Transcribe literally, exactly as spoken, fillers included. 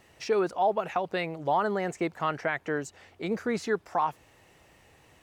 The show is all about helping lawn and landscape contractors increase your profit